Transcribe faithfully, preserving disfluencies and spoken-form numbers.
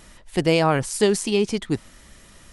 for they are associated with